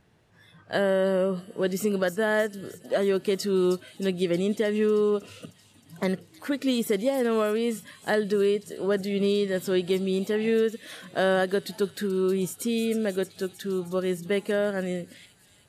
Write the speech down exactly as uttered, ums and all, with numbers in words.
Uh, what do you think about that? Are you okay to, you know, give an interview? And quickly he said, yeah, no worries, I'll do it. What do you need? And so he gave me interviews. Uh, I got to talk to his team. I got to talk to Boris Becker, and he,